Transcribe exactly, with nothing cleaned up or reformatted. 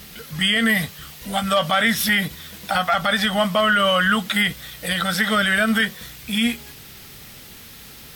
viene cuando aparece a, aparece Juan Pablo Luque en el Consejo Deliberante y